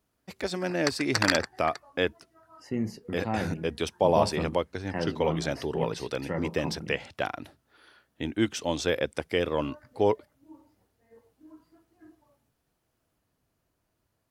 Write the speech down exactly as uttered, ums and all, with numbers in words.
Ehkä se menee siihen, että et, et, et jos palaa siihen vaikka siihen psykologiseen turvallisuuteen, niin miten se tehdään. Niin yksi on se, että kerron... Ko-